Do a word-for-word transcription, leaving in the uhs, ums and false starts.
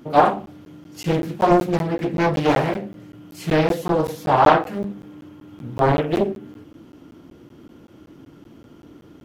का क्षेत्रफल उसमें हमें कितना दिया है, छह सौ साठ वर्ग